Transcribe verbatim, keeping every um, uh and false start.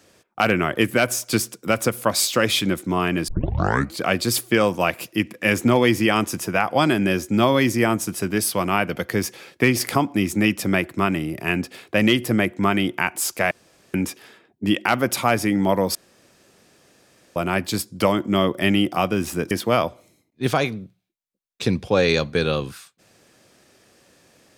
I don't know. It, that's just that's a frustration of mine. As I just feel like it, there's no easy answer to that one, and there's no easy answer to this one either, because these companies need to make money, and they need to make money at scale, and the advertising models. And I just don't know any others that as well. If I can play a bit of